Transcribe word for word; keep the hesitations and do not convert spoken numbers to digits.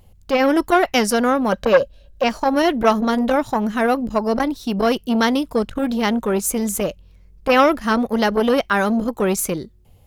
তেওঁলোকৰ এজনৰ মতে, এসময়ত ব্ৰহ্মাণ্ডৰ সংহাৰক ভগৱান শিৱই ইমানেই কঠোৰ ধ্যান কৰিছিল যে তেওঁৰ ঘাম ওলাবলৈ আৰম্ভ কৰিছিল।